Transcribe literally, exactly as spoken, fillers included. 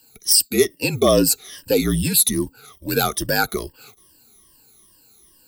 spit and buzz that you're used to without tobacco.